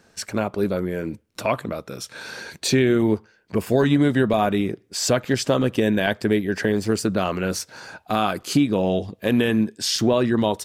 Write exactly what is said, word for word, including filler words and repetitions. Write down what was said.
I cannot believe I'm even talking about this. To, before you move your body, suck your stomach in to activate your transverse abdominis, uh, Kegel, and then swell your